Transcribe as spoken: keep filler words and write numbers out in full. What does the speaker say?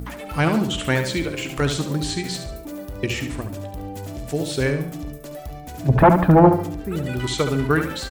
I almost fancied I should presently cease. Issue from it. Full sail. The tug to the end of the southern breeze.